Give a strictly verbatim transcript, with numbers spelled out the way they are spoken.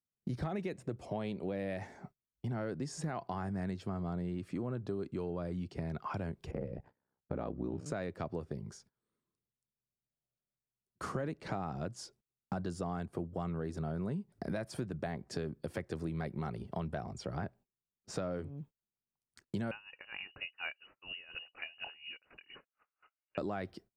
you kind of get to the point where, you know, this is how I manage my money. If you want to do it your way, you can. I don't care. But I will mm-hmm. say a couple of things. Credit cards are designed for one reason only, and that's for the bank to effectively make money on balance, right? So, mm-hmm. you know, but like